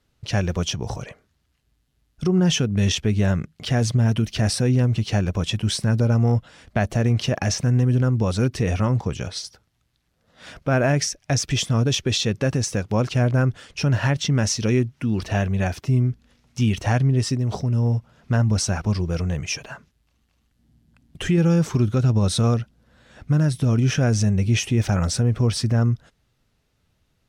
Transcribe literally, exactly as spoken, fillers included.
کله پاچه بخوریم. روم نشد بهش بگم که از معدود کسایی هم که کله پاچه دوست ندارم و بدتر این که اصلا نمیدونم بازار تهران کجاست. برعکس از پیشنهادش به شدت استقبال کردم، چون هرچی مسیرهای دورتر میرفتیم دیرتر میرسیدیم خونه و من با صحبا روبرو نمیشدم. توی راه فرودگاه تا بازار من از داریوش و از زندگیش توی فرانسه میپرسیدم